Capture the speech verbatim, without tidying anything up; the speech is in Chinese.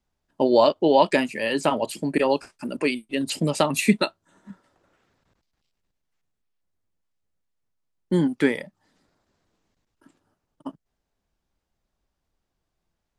我我感觉让我冲标，可能不一定冲得上去了。嗯，对。